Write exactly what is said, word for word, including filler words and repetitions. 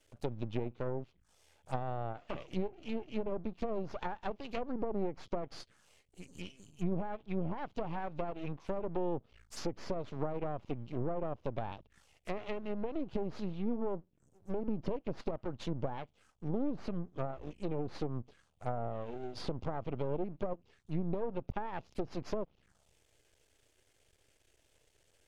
of the J-curve. Uh, you, you, you know, because I, I think everybody expects you have you have to have that incredible success right off the right off the bat, and, and in many cases you will maybe take a step or two back, lose some uh, you know some uh, some profitability, but you know the path to success.